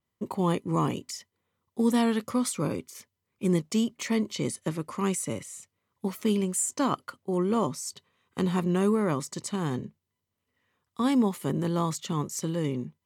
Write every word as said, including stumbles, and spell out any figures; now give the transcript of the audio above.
quite right, or they're at a crossroads, in the deep trenches of a crisis, or feeling stuck or lost and have nowhere else to turn. I'm often the last chance saloon,